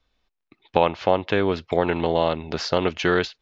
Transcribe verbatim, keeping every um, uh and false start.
Bonfante was born in Milan, the son of jurist